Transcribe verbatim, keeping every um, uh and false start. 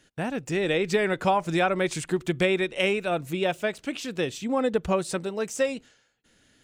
That it did. A J and McCall for the Automatrix Group debate at eight on V F X. Picture this. You wanted to post something like, say,